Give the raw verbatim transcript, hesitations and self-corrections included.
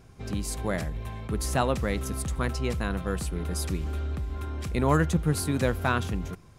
D Squared, which celebrates its twentieth anniversary this week. In order to pursue their fashion dream,